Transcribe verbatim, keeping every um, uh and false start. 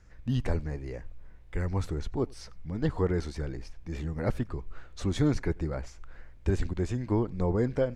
Digital Media. Creamos tus spots, manejo de redes sociales, diseño gráfico, soluciones creativas. tres cinco cinco, noventa